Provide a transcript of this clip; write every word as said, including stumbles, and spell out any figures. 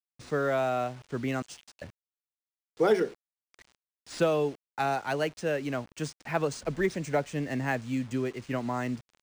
for uh, for being on. Pleasure. So uh, I like to, you know, just have a, a brief introduction and have you do it if you don't mind.